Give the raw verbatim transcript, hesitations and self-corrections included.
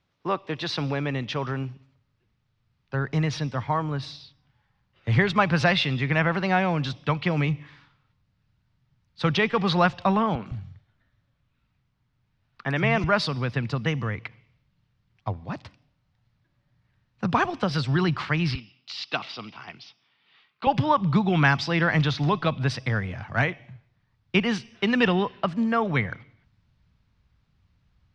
Look, they're just some women and children. They're innocent, they're harmless. And here's my possessions. You can have everything I own, just don't kill me. So Jacob was left alone. And a man wrestled with him till daybreak. A what? The Bible does this really crazy stuff sometimes. Go pull up Google Maps later and just look up this area, right? It is in the middle of nowhere.